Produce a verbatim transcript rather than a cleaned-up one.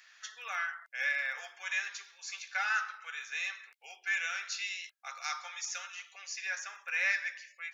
particular, é, ou perante o sindicato, por exemplo, ou perante a, a comissão de conciliação prévia que foi